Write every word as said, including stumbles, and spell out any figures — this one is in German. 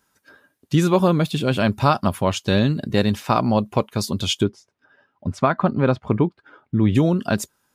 Diese Woche möchte ich euch einen Partner vorstellen, der den Farbenhaut-Podcast unterstützt. Und zwar konnten wir das Produkt Lujon als